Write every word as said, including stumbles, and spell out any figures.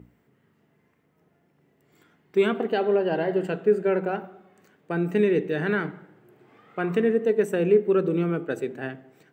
तो यहाँ पर क्या बोला जा रहा है, जो छत्तीसगढ़ का पंथी नृत्य है ना, पंथी नृत्य की शैली पूरा दुनिया में प्रसिद्ध है।